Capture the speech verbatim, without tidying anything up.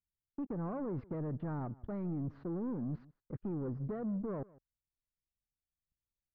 He could always get a job playing in saloons if he was dead broke.